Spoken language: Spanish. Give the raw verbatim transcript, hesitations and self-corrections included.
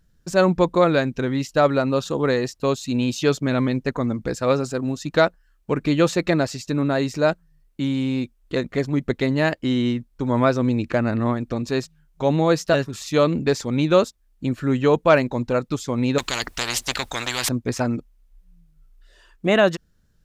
Empezar un poco la entrevista hablando sobre estos inicios meramente cuando empezabas a hacer música, porque yo sé que naciste en una isla y que, que es muy pequeña y tu mamá es dominicana, ¿no? Entonces, ¿cómo esta fusión de sonidos influyó para encontrar tu sonido característico cuando ibas empezando? Mira, yo